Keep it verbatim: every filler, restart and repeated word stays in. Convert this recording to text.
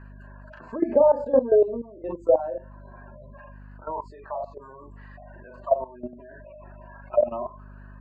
Free costume ring inside. I don't see a costume ring. It's probably in here. I don't know.